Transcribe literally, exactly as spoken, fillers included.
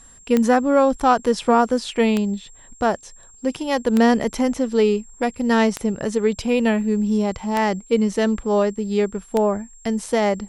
Genzaburo thought this rather strange, but, looking at the man attentively, recognized him as a retainer whom he had had in his employ the year before, and said,